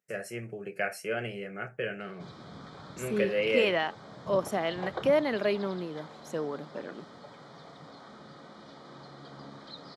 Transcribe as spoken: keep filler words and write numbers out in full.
sea, así en publicaciones y demás, pero no, nunca sí, llegué. Queda, o sea, en, queda en el Reino Unido, seguro, pero no.